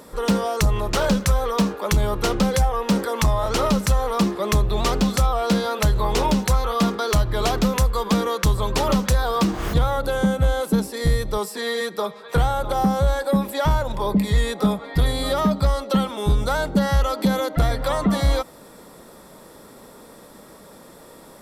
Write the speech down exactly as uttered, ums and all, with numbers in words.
Cuando yo te peleaba me calmaba los celos. Cuando tú me acusabas de andar con un cuero, es verdad que la conozco, pero todos son curos viejos. Yo te necesito, cito. Trata de confiar un poquito. Tú y yo contra el mundo entero. Quiero estar contigo.